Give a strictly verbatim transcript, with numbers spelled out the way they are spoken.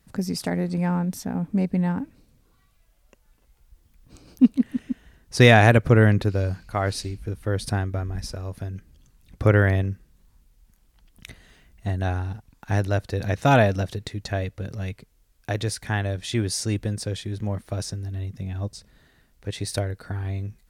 because you started to yawn, so maybe not. So yeah, I had to put her into the car seat for the first time by myself and put her in. And uh, I had left it, I thought I had left it too tight, but like I just kind of, she was sleeping, so she was more fussing than anything else. But she started crying